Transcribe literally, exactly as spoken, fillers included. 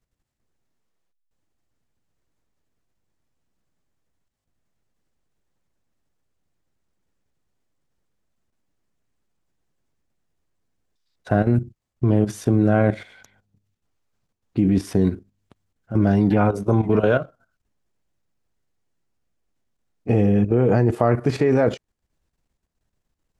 Sen mevsimler gibisin. Hemen yazdım buraya. Ee, böyle hani farklı şeyler.